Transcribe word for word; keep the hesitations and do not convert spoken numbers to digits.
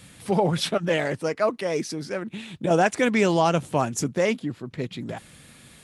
forwards from there. It's like, okay, so seven. No, that's going to be a lot of fun. So thank you for pitching that.